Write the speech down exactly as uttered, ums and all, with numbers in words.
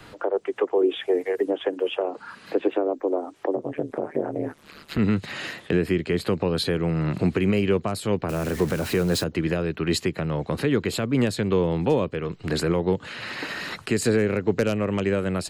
Que repito, pois que, que viña sendo xa desexada pola, pola conxunta da ciudadanía. Uh-huh. É dicir, que isto pode ser un, un primeiro paso para a recuperación desa actividade turística no concello, que xa viña sendo boa, pero desde logo que se recupera a normalidade nas